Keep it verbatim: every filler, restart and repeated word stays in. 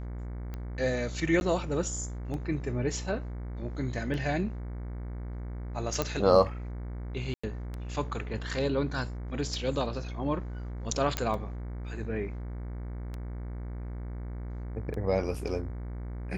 آه، في رياضة واحدة بس ممكن تمارسها، ممكن تعملها يعني على سطح اه. القمر. ايه هي؟ فكر كده، تخيل لو انت هتمارس رياضة على سطح القمر وهتعرف تلعبها، هتبقى ايه؟ ايه بقى الاسئله دي؟